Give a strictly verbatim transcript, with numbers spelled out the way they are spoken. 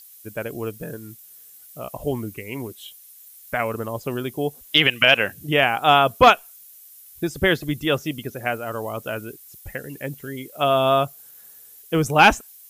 that it would have been uh, a whole new game, which that would have been also really cool. Even better. Yeah, uh, but this appears to be D L C because it has Outer Wilds as its parent entry. Uh, it was last